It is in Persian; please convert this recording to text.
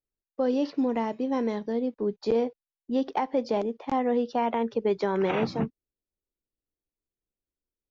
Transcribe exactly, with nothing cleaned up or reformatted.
با یک مربی و مقداری بودجه یک اپ جدید طراحی کردن که به جامعهشان